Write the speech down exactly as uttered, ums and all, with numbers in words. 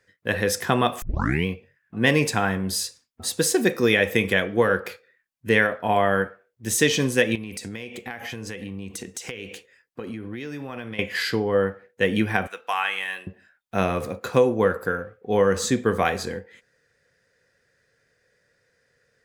that has come up for me many times. Specifically, I think at work, there are decisions that you need to make, actions that you need to take, but you really want to make sure that you have the buy-in of a coworker or a supervisor.